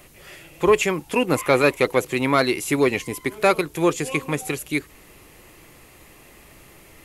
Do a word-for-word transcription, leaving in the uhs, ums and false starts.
Впрочем, трудно сказать, как воспринимали сегодняшний спектакль творческих мастерских